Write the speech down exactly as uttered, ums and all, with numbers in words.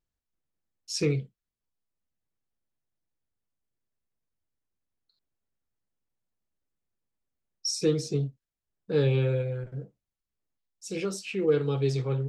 Sim. Sim, sim. É, Você já assistiu Era Uma Vez em Hollywood?